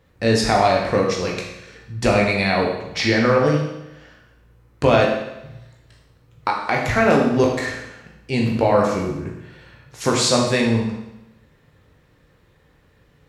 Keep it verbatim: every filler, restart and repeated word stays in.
as how I approach like dining out generally, but I, I kind of look in bar food for something